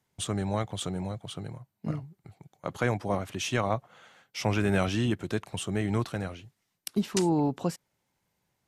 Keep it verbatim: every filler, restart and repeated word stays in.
consommer moins, consommer moins, consommer moins. Voilà. Mmh. Après, on pourra réfléchir à changer d'énergie et peut-être consommer une autre énergie. Il faut procéder